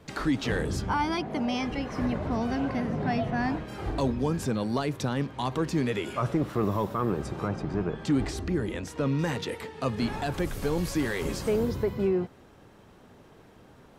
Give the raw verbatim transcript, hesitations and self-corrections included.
creatures. I like the mandrakes when you pull them because it's quite fun. A once-in-a-lifetime opportunity. I think for the whole family it's a great exhibit. To experience the magic of the epic film series. Things that you